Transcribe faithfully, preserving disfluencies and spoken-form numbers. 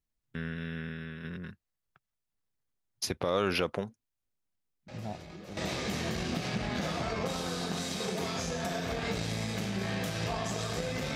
Hmm, c'est pas le Japon. Non, c'est pas le Japon.